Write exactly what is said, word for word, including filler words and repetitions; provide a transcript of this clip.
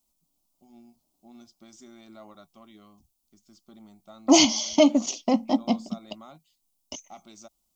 un, una especie de laboratorio que está experimentando con gente y todo sale mal, a pesar